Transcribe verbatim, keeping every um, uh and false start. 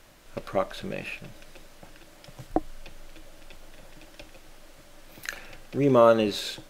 approximation. Riemann is